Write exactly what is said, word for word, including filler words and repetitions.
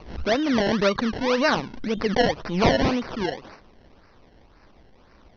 Then the man broke into a run, with the goats right on his heels.